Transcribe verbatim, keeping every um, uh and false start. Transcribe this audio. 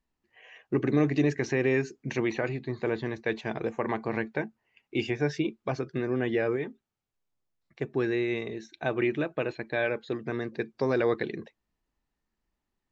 Lo primero que tienes que hacer es revisar si tu instalación está hecha de forma correcta, y si es así, vas a tener una llave que puedes abrirla para sacar absolutamente toda el agua caliente.